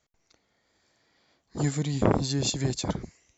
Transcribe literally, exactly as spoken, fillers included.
не ври здесь ветер